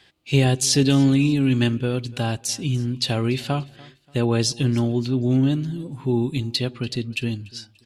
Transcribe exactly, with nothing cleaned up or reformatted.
He had suddenly remembered that in Tarifa there was an old woman who interpreted dreams.